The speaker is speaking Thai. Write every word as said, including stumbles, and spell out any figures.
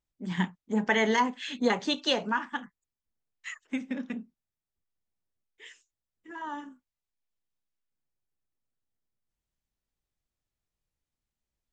อย่าอย่าประเด็นแรกอย่าขี้เกียจมากค่ะ